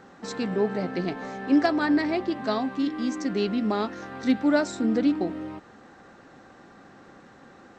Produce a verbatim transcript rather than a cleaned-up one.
के लोग रहते हैं। इनका मानना है कि गांव की इष्ट देवी मां त्रिपुरा सुंदरी को